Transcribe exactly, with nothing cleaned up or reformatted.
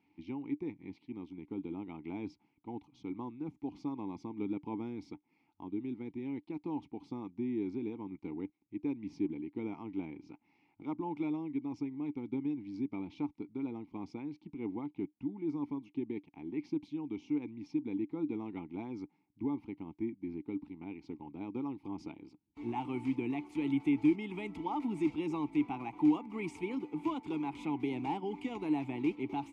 région étaient inscrits dans une école de langue anglaise, contre seulement neuf pour cent dans l'ensemble de la province. En deux mille vingt et un, quatorze pour cent des élèves en Outaouais étaient admissibles à l'école anglaise. Rappelons que la langue d'enseignement est un domaine visé par la Charte de la langue française qui prévoit que tous les enfants du Québec, à l'exception de ceux admissibles à l'école de langue anglaise, doivent fréquenter des écoles primaires et secondaires de langue française. La revue de l'actualité deux mille vingt-trois vous est présentée par la Coop Gracefield, votre marchand B M R au cœur de la vallée, et par